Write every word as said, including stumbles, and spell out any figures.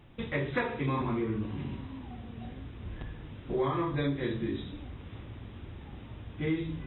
except Imam Amirul Mu'minin. One of them is this. Is